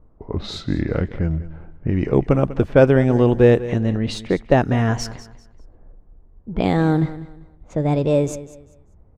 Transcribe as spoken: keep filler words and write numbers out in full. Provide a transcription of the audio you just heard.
let's see, I can maybe open up the feathering a little bit and then restrict that mask down so that it is